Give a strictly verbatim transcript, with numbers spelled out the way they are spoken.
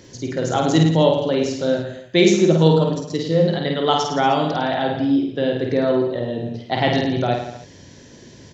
because I was in fourth place for basically the whole competition, and in the last round I, I beat the, the girl um, ahead of me by